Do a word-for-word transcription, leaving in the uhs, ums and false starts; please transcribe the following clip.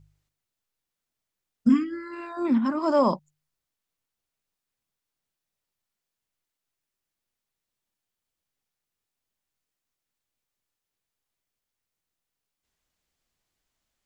うーん、なるほど。